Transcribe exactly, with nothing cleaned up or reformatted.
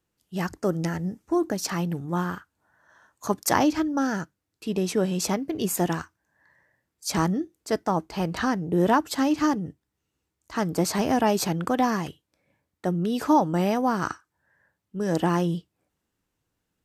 ยักษ์ตนนั้นพูดกับชายหนุ่มว่าขอบใจท่านมากที่ได้ช่วยให้ฉันเป็นอิสระฉันจะตอบแทนท่านโดยรับใช้ท่านท่านจะใช้อะไรฉันก็ได้แต่มีข้อแม้ว่าเมื่อไร